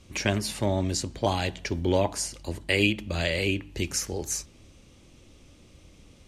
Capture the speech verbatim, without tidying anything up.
Transform is applied to blocks of eight by eight pixels.